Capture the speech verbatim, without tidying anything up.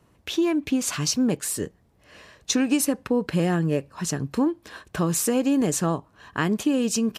피엠피 사십 맥스, 줄기세포 배양액 화장품 더 세린에서 안티에이징